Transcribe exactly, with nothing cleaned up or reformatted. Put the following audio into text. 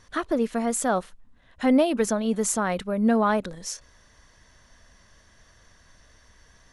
happily for herself. Her neighbors on either side were no idlers.